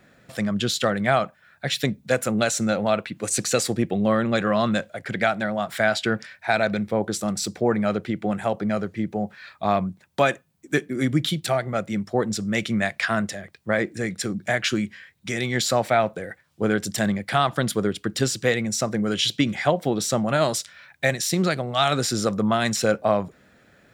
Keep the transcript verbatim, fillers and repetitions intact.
I think I'm just starting out. I actually think that's a lesson that a lot of people, successful people learn later on, that I could have gotten there a lot faster had I been focused on supporting other people and helping other people. Um, but th- we keep talking about the importance of making that contact, right? Like, to actually getting yourself out there, whether it's attending a conference, whether it's participating in something, whether it's just being helpful to someone else. And it seems like a lot of this is of the mindset of,